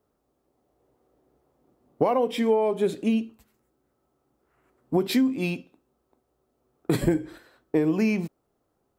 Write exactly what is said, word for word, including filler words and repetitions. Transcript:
Why don't you all just eat what you eat and leave